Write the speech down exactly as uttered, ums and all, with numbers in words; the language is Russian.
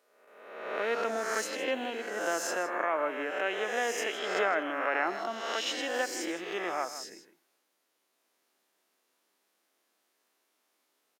Поэтому постепенная ликвидация права вето является идеальным вариантом почти для всех делегаций.